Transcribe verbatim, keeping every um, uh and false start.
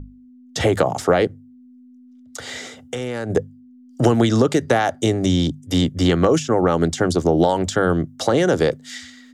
take off, right? And when we look at that in the, the, the emotional realm in terms of the long-term plan of it,